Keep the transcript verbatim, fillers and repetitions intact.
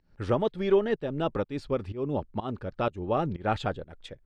રમતવીરોને તેમના પ્રતિસ્પર્ધીઓનું અપમાન કરતા જોવા નિરાશાજનક છે.